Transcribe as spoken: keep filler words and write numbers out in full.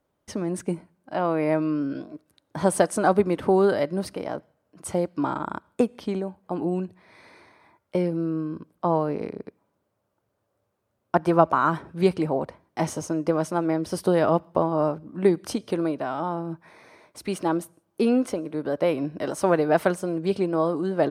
som menneske. Og øhm, havde sat sådan op i mit hoved, at nu skal jeg tabe mig et kilo om ugen. Øhm, og, øh, og det var bare virkelig hårdt. Altså sådan, det var sådan noget med, så stod jeg op og løb ti kilometer og spiste nærmest ingenting i løbet af dagen. Eller så var det i hvert fald sådan virkelig noget udvalg